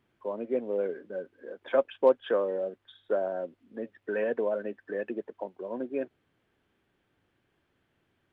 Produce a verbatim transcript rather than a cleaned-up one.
going again, whether the uh, trip spots or it's uh, needs blade, the water needs blade to get the pump running again.